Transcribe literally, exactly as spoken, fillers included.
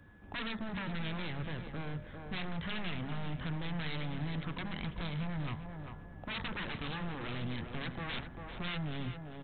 ก็ไม่พูดทำอะไรเนี่ยแบบเอองานท่าไหนมึงทำได้ไหมอะไรเงี้ยงานเขาก็ไม่แอคเซสให้มึงหรอกก็คนอื่นอาจจะว่างอยู่อะไรเงี้ยแต่ว่ากูว่างไง